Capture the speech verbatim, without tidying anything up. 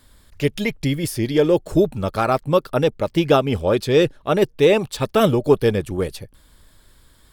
કેટલીક ટીવી સિરિયલો ખૂબ નકારાત્મક અને પ્રતિગામી હોય છે અને તેમ છતાં લોકો તેને જુએ છે.